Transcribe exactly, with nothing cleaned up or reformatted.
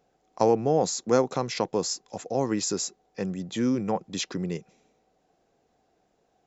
our malls welcome shoppers of all races and we do not discriminate